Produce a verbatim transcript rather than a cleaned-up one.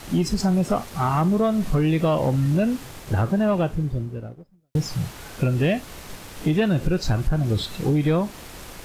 이 세상에서 아무런 권리가 없는 나그네와 같은 존재라고 생각했습니다. 그런데 이제는 그렇지 않다는 것이죠. 오히려